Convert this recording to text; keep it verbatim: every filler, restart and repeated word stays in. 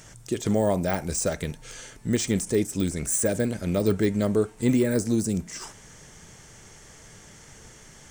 Get to more on that in a second. Michigan State's losing seven, another big number. Indiana's losing